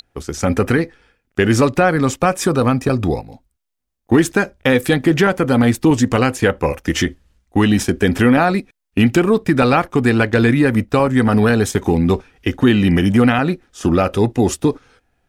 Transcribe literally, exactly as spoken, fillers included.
sessantatré per esaltare lo spazio davanti al Duomo. Questa è fiancheggiata da maestosi palazzi a portici, quelli settentrionali interrotti dall'arco della Galleria Vittorio Emanuele secondo e quelli meridionali, sul lato opposto,